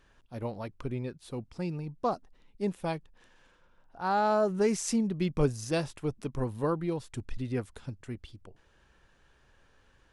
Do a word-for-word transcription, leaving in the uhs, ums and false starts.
I don't like putting it so plainly, but, in fact, uh, they seem to be possessed with the proverbial stupidity of country people.